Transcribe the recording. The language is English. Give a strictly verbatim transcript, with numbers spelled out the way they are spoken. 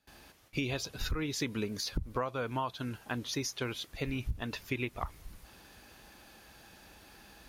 He has three siblings, brother Martin and sisters Penny and Philippa.